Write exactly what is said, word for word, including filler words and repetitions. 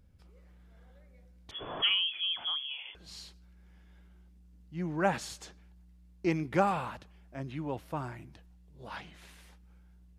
You rest in God and you will find life.